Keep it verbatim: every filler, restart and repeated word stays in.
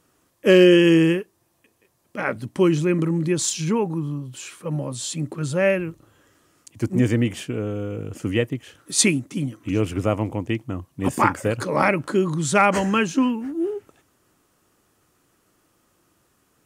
Uh, pá, depois lembro-me desse jogo, dos famosos cinco a zero. E tu tinhas amigos uh, soviéticos? Sim, tínhamos. E eles gozavam contigo, não? Nesse Opa, cinco a zero? Claro que gozavam, mas o,